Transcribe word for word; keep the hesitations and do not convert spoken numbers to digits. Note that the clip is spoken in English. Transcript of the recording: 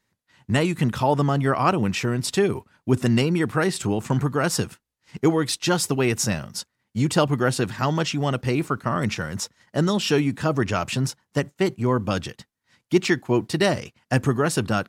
Now you can call them on your auto insurance too with the Name Your Price tool from Progressive. It works just the way it sounds. You tell Progressive how much you want to pay for car insurance, and they'll show you coverage options that fit your budget. Get your quote today at progressive dot